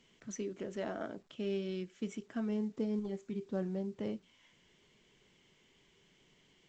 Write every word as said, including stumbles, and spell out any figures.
posible, o sea, que físicamente ni espiritualmente